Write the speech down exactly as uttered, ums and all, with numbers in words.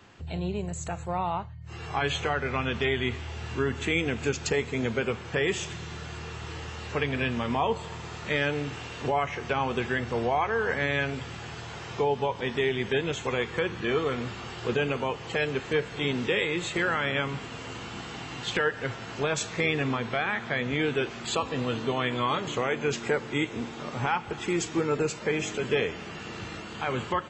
and eating the stuff raw. I started on a daily routine of just taking a bit of paste, putting it in my mouth, and wash it down with a drink of water and go about my daily business, what I could do. And within about ten to fifteen days, here I am, starting to less pain in my back. I knew that something was going on, so I just kept eating half a teaspoon of this paste a day. I was booked